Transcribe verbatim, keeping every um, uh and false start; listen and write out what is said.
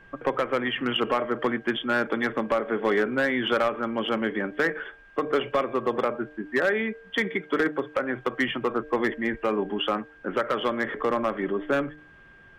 Pokazaliśmy, że barwy polityczne to nie są barwy wojenne i że razem możemy więcej. To też bardzo dobra decyzja i dzięki której powstanie sto pięćdziesiąt dodatkowych miejsc dla Lubuszan zakażonych koronawirusem.